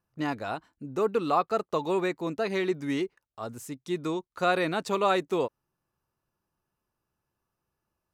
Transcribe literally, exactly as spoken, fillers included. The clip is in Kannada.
ನ್ಯಾಗ ದೊಡ್ಡ್ ಲಾಕರ್ ತೊಗೊಬೇಕಂತ ಹೇಳಿದ್ವಿ ಅದ್ ಸಿಕ್ಕಿದ್ದು ಖರೇನ ಛೊಲೋ ಆಯ್ತು.